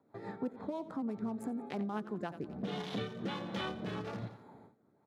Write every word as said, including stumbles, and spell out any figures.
with Paul Conway Thompson and Michael Duffy.